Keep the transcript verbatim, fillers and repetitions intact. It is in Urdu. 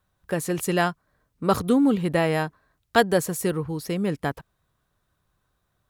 کا سلسلہ مخدوم الہدایہ قدس سرہ سے ملتا تھا ۔